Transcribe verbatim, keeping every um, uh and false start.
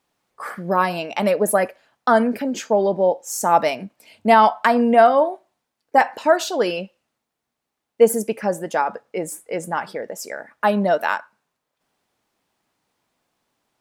crying, and it was like uncontrollable sobbing. Now, I know that partially this is because the job is is not here this year. I know that.